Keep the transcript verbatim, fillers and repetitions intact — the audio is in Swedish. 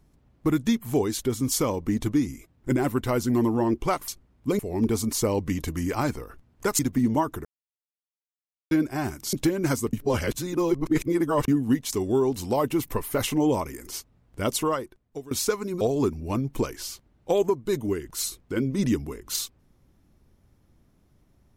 But a deep voice doesn't sell B two B, and advertising on the wrong platform doesn't sell B two B either. That's B two B marketer. In ads, LinkedIn has the people you reach the world's largest professional audience. That's right, over seventy all in one place. All the big wigs, then medium wigs.